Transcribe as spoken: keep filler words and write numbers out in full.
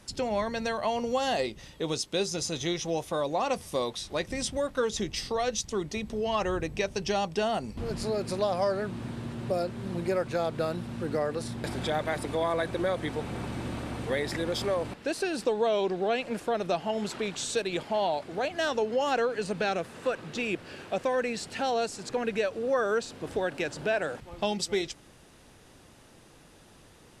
storm in their own way. It was business as usual for a lot of folks, like these workers who trudged through deep water to get the job done. It's, it's a lot harder, but we get our job done regardless. The job has to go out like the mail people. Rain, sleet, or snow. This is the road right in front of the Holmes Beach City Hall. Right now the water is about a foot deep. Authorities tell us it's going to get worse before it gets better. Holmes Beach